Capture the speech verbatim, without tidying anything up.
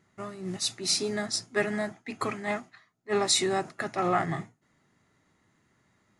en las piscinas Bernat Picornell de la ciudad catalana.